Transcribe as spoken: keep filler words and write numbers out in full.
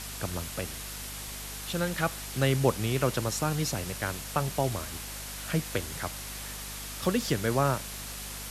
กำลังเป็นฉะนั้นครับในบทนี้เราจะมาสร้างนิสัยในการตั้งเป้าหมายให้เป็นครับเขาได้เขียนไว้ว่า